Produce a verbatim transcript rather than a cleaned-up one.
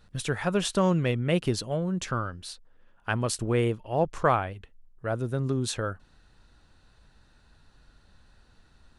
Mister Heatherstone may make his own terms. I must waive all pride rather than lose her.